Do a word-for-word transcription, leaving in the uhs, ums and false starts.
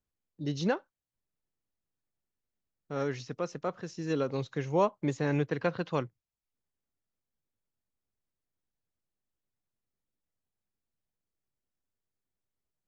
Les Dina? Euh, je sais pas, c'est pas précisé là dans ce que je vois, mais c'est un hôtel quatre étoiles.